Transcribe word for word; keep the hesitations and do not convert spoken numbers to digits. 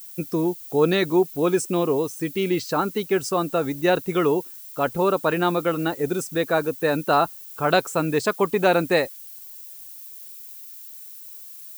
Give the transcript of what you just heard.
ಅಂತೂ ಕೊನೆಗೂ ಪೊಲೀಸ್ನೋರು ಸಿಟಿಲಿ ಶಾಂತಿ ಕೆಡ್ಸೋಂಥ ವಿದ್ಯಾರ್ಥಿಗಳು ಕಠೋರ ಪರಿಣಾಮಗಳ್ನ ಎದುರಿಸ್ಬೇಕಾಗತ್ತೆ ಅಂತ ಖಡಕ್ ಸಂದೇಶ ಕೊಟ್ಟಿದಾರಂತೆ.